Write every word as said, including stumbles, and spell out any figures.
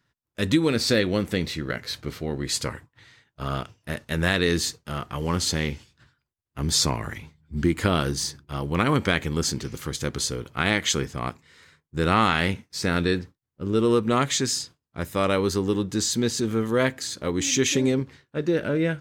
I do want to say one thing to you, Rex, before we start. Uh, and that is, uh, I want to say I'm sorry. Because uh, when I went back and listened to the first episode, I actually thought that I sounded a little obnoxious. I thought I was a little dismissive of Rex. I was shushing him. I did. Oh, yeah.